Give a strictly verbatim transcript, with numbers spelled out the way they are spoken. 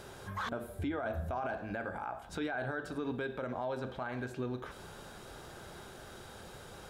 A fear I thought I'd never have. So yeah, it hurts a little bit, but I'm always applying this little